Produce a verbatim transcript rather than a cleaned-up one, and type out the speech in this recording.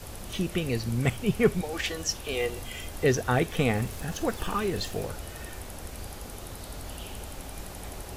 keeping as many emotions in as I can. That's what pi is for.